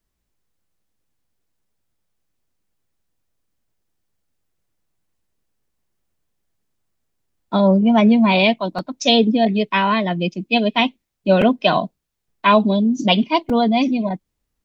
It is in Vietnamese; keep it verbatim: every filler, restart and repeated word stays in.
Ờ nhưng mà như mày ấy còn có cấp trên chưa, như tao á làm việc trực tiếp với khách, nhiều lúc kiểu tao muốn đánh khách luôn đấy nhưng mà